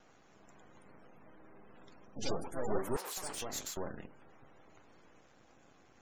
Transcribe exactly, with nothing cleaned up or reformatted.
Джой, твоя версия сексуальной.